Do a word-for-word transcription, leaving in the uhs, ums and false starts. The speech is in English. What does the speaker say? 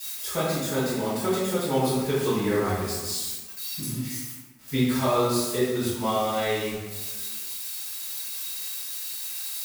twenty twenty-one. twenty twenty-one was a pivotal year in my business. Mm-hmm. Because it was my